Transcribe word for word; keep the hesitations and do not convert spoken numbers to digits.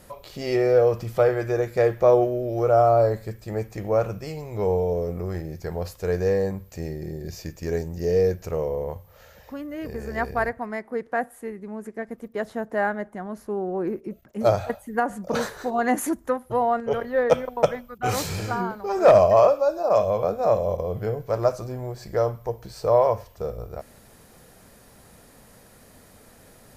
occhi o ti fai vedere che hai paura e che ti metti guardingo, lui ti mostra i denti, si tira indietro. Quindi bisogna e... fare come quei pezzi di musica che ti piace a te, mettiamo su i, i- i Ah. pezzi da sbruffone sottofondo. Io, io vengo da Rossano, Ma quindi no, ma no, ma no, abbiamo parlato di musica un po' più soft, dai.